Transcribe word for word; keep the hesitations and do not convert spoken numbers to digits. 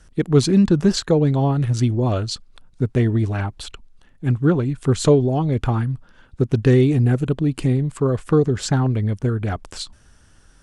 It was into this going on as he was that they relapsed, and really for so long a time that the day inevitably came for a further sounding of their depths.